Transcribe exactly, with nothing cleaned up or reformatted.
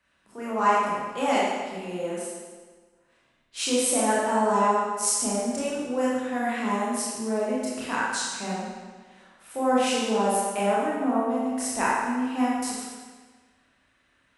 We lightened it, Chris, she said aloud, standing with her hands ready to catch him, for she was every moment expecting him to